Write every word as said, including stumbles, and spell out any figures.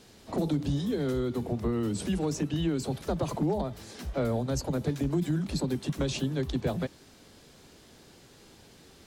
Cours de billes, euh, donc on peut suivre ces billes sur tout un parcours. Euh, on a ce qu'on appelle des modules qui sont des petites machines qui permettent